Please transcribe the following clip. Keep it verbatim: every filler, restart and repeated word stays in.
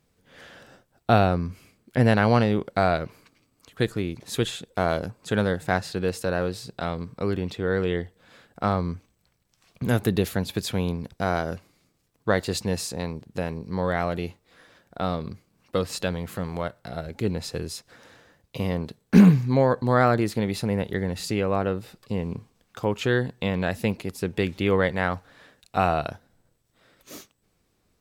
Um, and then I want to uh, quickly switch uh, to another facet of this that I was um, alluding to earlier, um, of the difference between uh, righteousness and then morality, um, both stemming from what uh, goodness is. And more morality is going to be something that you're going to see a lot of in culture, and I think it's a big deal right now. Uh,